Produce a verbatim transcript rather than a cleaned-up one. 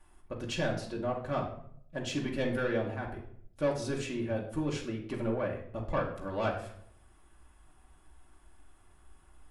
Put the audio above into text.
But the chance did not come, and she became very unhappy, felt as if she had foolishly given away a part of her life.